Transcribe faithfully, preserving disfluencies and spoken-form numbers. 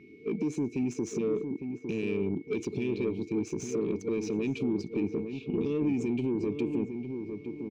this is a thesis, so um, it's a quantitative thesis, so it's based on interviews of people. All these interviews have different